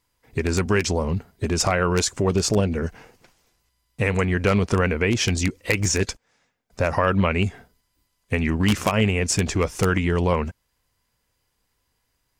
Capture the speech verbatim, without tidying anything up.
It is a bridge loan. It is higher risk for this lender. And when you're done with the renovations, you exit that hard money and you refinance into a thirty-year loan.